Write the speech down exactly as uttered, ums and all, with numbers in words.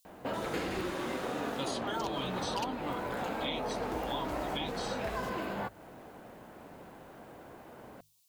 The sparrow and the songbird danced along the banks.